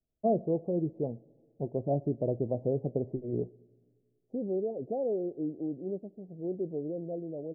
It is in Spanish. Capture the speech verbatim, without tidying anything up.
Ah, eso fue edición, o cosas así, para que pase desapercibido. Sí, podría, claro, y- y uno se hace esa pregunta y podrían darle una vuelta.